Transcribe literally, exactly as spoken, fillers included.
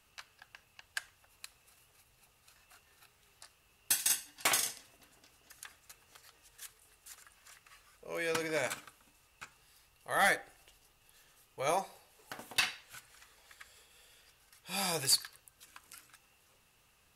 Oh yeah, look at that. Alright. Well, ah, this